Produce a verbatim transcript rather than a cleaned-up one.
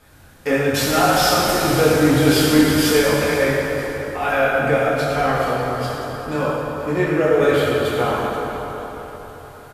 And it's not something that we just read to say, okay, I, God's powerful. No, you need a revelation of His power.